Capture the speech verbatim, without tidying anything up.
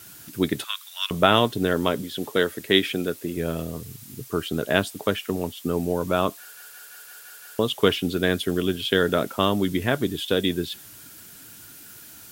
we could talk a lot about, and there might be some clarification that the uh, the person that asked the question wants to know more about. Plus questions at answering religious error dot com. We'd be happy to study this